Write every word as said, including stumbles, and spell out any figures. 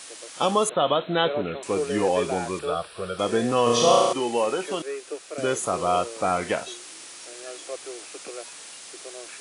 اما سبت نتونست با دیو آلبوم رو ضبط کنه و به ناچار دوباره به سبت برگشت.